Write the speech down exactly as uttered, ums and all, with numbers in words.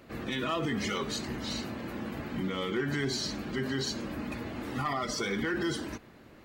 and other jokesters. You know, they're just, they're just, how I say, they're just